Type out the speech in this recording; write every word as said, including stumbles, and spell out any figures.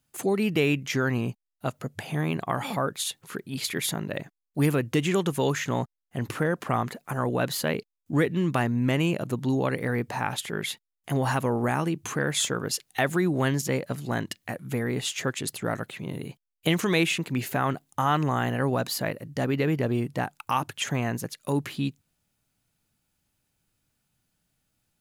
forty-day journey of preparing our hearts for Easter Sunday. We have a digital devotional and prayer prompt on our website written by many of the Blue Water area pastors, and we'll have a rally prayer service every Wednesday of Lent at various churches throughout our community. Information can be found online at our website at w w w dot optrans, that's O P